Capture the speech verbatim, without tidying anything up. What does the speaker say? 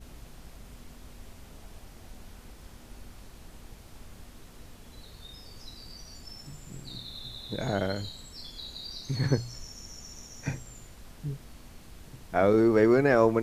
À. Ừ vậy bữa nào mình